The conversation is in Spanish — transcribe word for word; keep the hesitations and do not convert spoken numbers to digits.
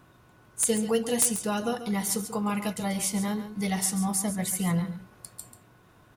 Se encuentra situado en la subcomarca tradicional de la Somoza Berciana.